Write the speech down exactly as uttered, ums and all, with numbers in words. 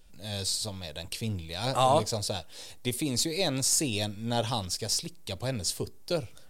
som är den kvinnliga. Ja. Liksom så här. Det finns ju en scen när han ska slicka på hennes fötter.